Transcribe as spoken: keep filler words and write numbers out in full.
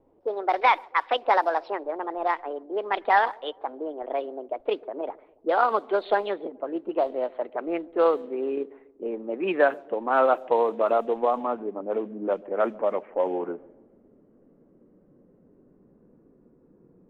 que en verdad afecta a la población de una manera eh, bien marcada, es también el régimen castrista. Mira, llevábamos dos años en políticas de acercamiento, de eh, medidas tomadas por Barack Obama de manera unilateral para favorecer